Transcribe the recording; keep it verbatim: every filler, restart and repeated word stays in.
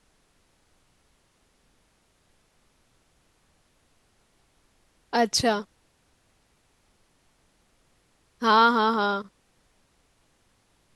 अच्छा। हाँ हाँ हाँ।